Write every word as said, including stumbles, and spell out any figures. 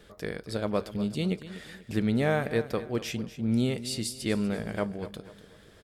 зарабатывания денег, для меня это очень несистемная работа.